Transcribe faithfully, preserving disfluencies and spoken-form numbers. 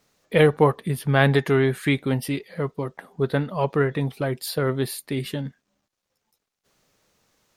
Airport is Mandatory Frequency Airport with an operating flight service station.